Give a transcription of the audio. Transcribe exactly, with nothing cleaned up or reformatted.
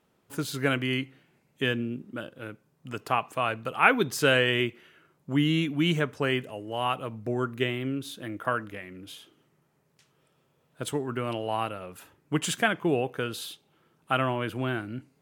This is going to be in uh, the top five, but I would say we we have played a lot of board games and card games. That's what we're doing a lot of, which is kind of cool because I don't always win.